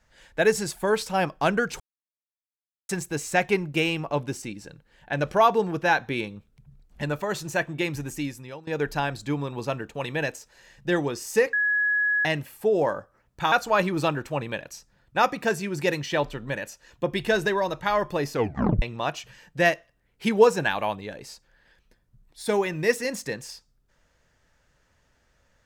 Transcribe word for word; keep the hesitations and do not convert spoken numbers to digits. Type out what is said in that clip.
That is his first time under twenty since the second game of the season. And the problem with that being, in the first and second games of the season, the only other times Dumoulin was under twenty minutes, there was six and four. That's why he was under twenty minutes. Not because he was getting sheltered minutes, but because they were on the power play so much that he wasn't out on the ice. So in this instance,